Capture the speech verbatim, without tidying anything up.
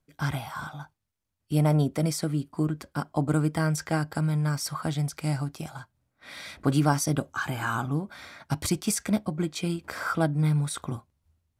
areál. Je na ní tenisový kurt a obrovitánská kamenná socha ženského těla. Podívá se do areálu a přitiskne obličej k chladnému sklu.